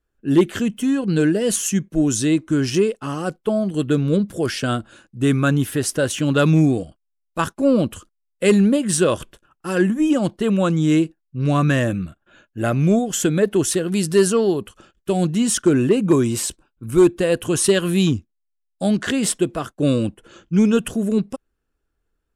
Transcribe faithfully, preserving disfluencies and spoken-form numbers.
l'Écriture ne laisse supposer que j'ai à attendre de mon prochain des manifestations d'amour. Par contre, elle m'exhorte à lui en témoigner moi-même. L'amour se met au service des autres, tandis que l'égoïsme veut être servi. En Christ, par contre, nous ne trouvons pas